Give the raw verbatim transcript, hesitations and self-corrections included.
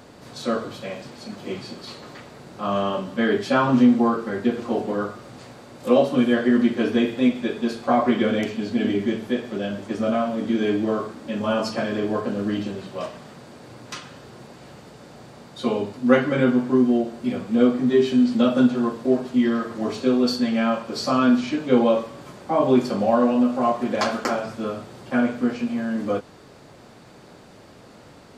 circumstances and cases. Um, very challenging work, very difficult work. But ultimately they're here because they think that this property donation is going to be a good fit for them, because not only do they work in Lowndes County, they work in the region as well. So recommended approval, you know, no conditions, nothing to report here. We're still listening out. The signs should go up probably tomorrow on the property to advertise the county commission hearing, but